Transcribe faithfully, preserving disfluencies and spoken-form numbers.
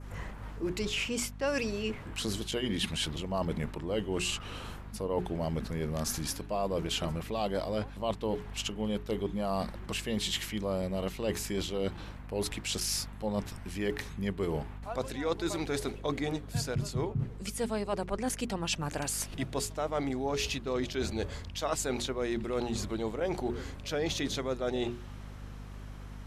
uczyć historii. Przyzwyczailiśmy się, że mamy niepodległość. Co roku mamy ten jedenastego listopada, wieszamy flagę, ale warto szczególnie tego dnia poświęcić chwilę na refleksję, że Polski przez ponad wiek nie było. Patriotyzm to jest ten ogień w sercu. Wicewojewoda podlaski Tomasz Matras. I postawa miłości do ojczyzny. Czasem trzeba jej bronić z bronią w ręku, częściej trzeba dla niej